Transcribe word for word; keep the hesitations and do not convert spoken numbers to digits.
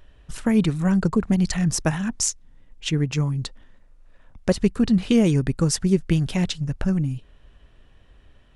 "Afraid you've rung a good many times, perhaps," she rejoined. "But we couldn't hear you because we've been catching the pony."